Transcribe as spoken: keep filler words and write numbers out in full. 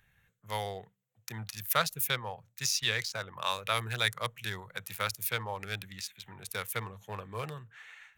Hvor dem de første fem år, det siger ikke særlig meget. Der vil man heller ikke opleve, at de første fem år nødvendigvis, hvis man investerer fem hundrede kroner om måneden,